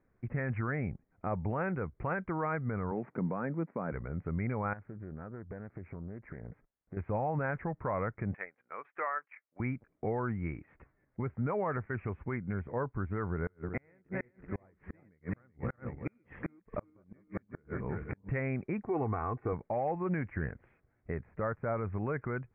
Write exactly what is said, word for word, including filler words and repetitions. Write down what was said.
Tangerine, a blend of plant-derived minerals combined with vitamins, amino acids, and other beneficial nutrients. This all-natural product contains no starch, wheat, or yeast, with no artificial sweeteners or preservatives, and each scoop of the nutrients contain equal amounts of all the nutrients. It starts out as a liquid